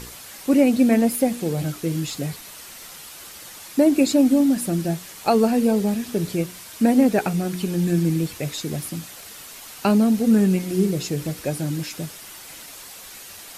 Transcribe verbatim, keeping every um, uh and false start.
Bu rəngi mənə səhv olaraq vermişlər. Mən qəşəng olmasam da Allaha yalvarırdım ki, mənə də anam kimi möminlik bəxş eləsin. Anam bu möminliyi ilə şöhrət qazanmışdı.